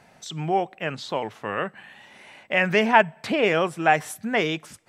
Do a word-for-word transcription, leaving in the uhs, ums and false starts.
smoke and sulfur. And they had tails like snakes